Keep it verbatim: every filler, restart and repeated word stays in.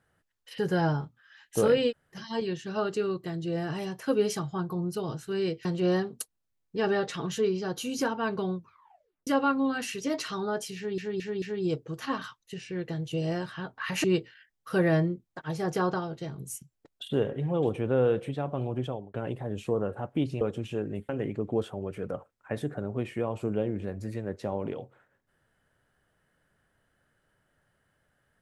是的，所对，以他有时候就感觉，哎呀，特别想换工作，所以感觉要不要尝试一下居家办公？居家办公呢，时间长了，其实是是是也不太好，就是感觉还还是和人打一下交道这样子。是因为我觉得居家办公，就像我们刚刚一开始说的，它毕竟就是你干的一个过程，我觉得还是可能会需要说人与人之间的交流。